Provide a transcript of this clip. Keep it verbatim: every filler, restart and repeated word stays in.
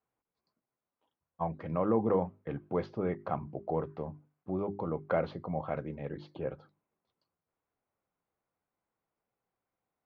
Aunque no logró el puesto de campocorto, pudo colocarse como jardinero izquierdo.